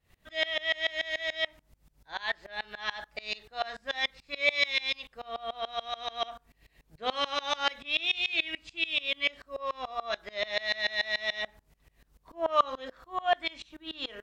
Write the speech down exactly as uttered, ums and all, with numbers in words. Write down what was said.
А женатий козаченько до дівчини ходить. Коли ходиш вірно,